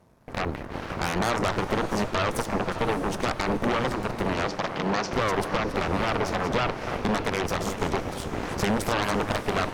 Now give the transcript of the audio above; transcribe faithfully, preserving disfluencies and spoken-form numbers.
Además, la gente necesita estas convocatorias busca algunas oportunidades para que más jugadores puedan planear, desarrollar y materializar sus proyectos. Seguimos trabajando para que la